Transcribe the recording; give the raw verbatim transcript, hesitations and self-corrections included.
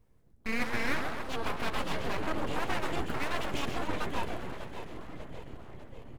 இந்த கதையில் நம்ப முடியாத அளவில் வினாடி தேர்வு உள்ளது.